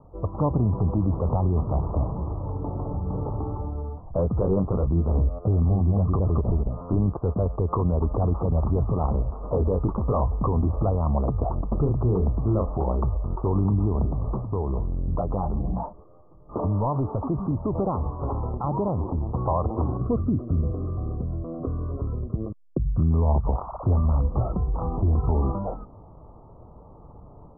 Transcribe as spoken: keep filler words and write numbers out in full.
Scopri incentivi statali e offerte. Esperienza da vivere e musica da scoprire. Phoenix sette con ricarica energia solare ed Epix Pro con display AMOLED. Perché lo puoi. Solo i migliori. Solo da Garmin. Nuovi sacchetti Super Ice. Aderenti, forti, fortissimi. Nuovo, fiammante, Impulse.